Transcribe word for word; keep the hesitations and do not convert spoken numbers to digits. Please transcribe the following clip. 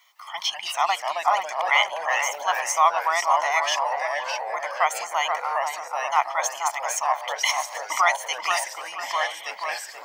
crunchy pizza. I like the, I like the bread crust, fluffy soft bread with the actual, where the crust is like, um, not crusty, it's like a soft breadstick, basically.